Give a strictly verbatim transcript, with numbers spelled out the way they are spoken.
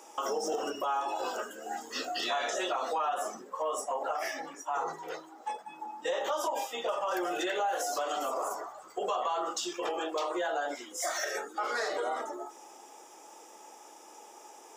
ngobomi bakho but engakwazi because awukafiki phaa. Then xa sowufika phaa you realize ubana ngaba ubabalo uThixo ebomini bakho uyalandisa. Amen.